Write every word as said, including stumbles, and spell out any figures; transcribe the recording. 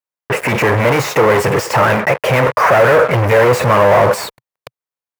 featured many stories of his time at Camp Crowder in various monologues.